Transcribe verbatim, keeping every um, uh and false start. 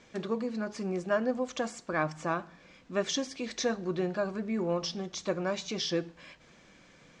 drugiej w nocy nieznany wówczas sprawca we wszystkich trzech budynkach wybił łącznie czternaście szyb